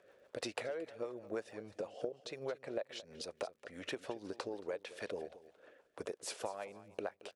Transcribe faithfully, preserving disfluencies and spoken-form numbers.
but he carried home with him the haunting recollections of that beautiful little red fiddle, with its fine black